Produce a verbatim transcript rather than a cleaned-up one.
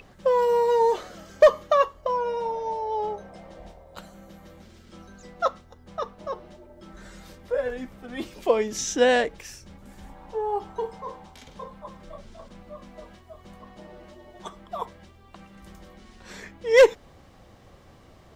thirty-three point six. Yeah.